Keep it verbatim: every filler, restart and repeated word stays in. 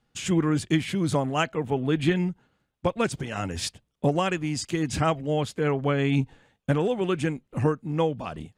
shooters' issues on lack of religion. But let's be honest. A lot of these kids have lost their way, and a little religion hurt nobody.